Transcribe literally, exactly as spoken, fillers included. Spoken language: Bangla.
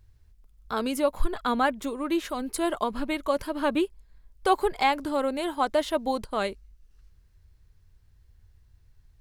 আমি যখন আমার জরুরি সঞ্চয়ের অভাবের কথা ভাবি তখন এক ধরনের হতাশা বোধ হয়।